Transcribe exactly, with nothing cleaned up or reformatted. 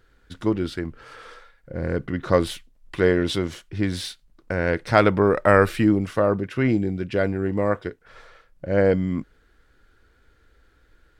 as good as him, uh, because players of his uh, calibre are few and far between in the January market. Um,